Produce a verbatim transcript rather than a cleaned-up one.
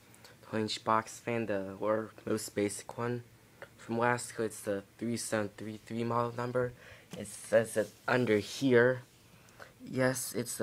twenty-inch box fan, the or most basic one from Lasco. It's the three seven three three model number. It says it under here. Yes, it's the